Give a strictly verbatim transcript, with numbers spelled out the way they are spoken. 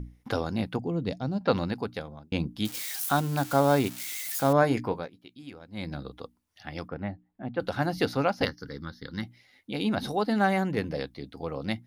だわね。ところで、あなたの猫ちゃんは元気？あんな可愛い、可愛い子がいていいわね、などと。あよくね、あちょっと話をそらすやつがいますよね。いや、今そこで悩んでんだよっていうところをね、